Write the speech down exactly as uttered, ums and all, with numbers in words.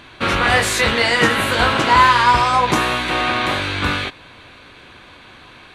Impressionism now.